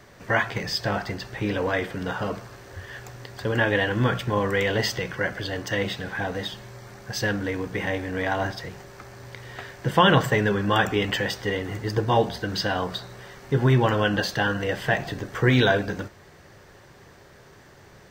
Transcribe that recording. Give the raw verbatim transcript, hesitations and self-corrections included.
brackets starting to peel away from the hub. So we're now getting a much more realistic representation of how this assembly would behave in reality. The final thing that we might be interested in is the bolts themselves. If we want to understand the effect of the preload that the